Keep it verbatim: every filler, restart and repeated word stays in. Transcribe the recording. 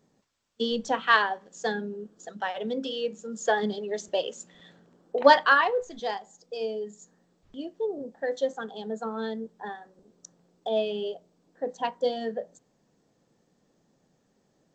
need to have some some vitamin D, some sun in your space. What I would suggest is you can purchase on Amazon um, a protective